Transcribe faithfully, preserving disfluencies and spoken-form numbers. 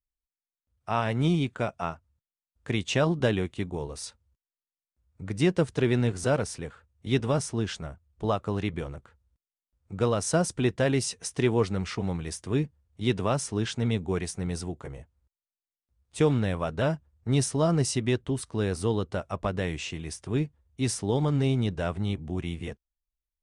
«А они ика-а!» — кричал далекий голос. Где-то в травяных зарослях, едва слышно, плакал ребенок. Голоса сплетались с тревожным шумом листвы, едва слышными горестными звуками. Темная вода несла на себе тусклое золото опадающей листвы и сломанные недавней бурей ветви.